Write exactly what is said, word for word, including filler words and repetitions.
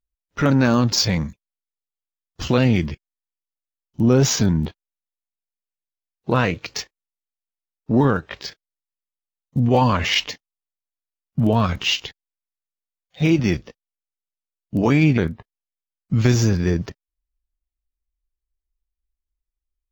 pronouncing, played, listened, liked, worked, washed, watched, hated, waited, visited.